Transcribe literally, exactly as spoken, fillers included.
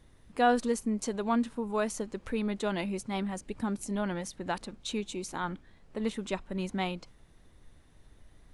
Girls listened to the wonderful voice of the prima donna whose name has become synonymous with that of Choo-Choo-san, the little Japanese maid.